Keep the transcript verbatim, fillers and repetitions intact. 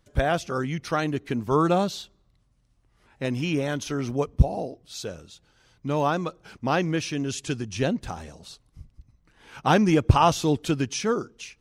Pastor, are you trying to convert us? And he answers what Paul says. No, I'm my mission is to the Gentiles. I'm the apostle to the church.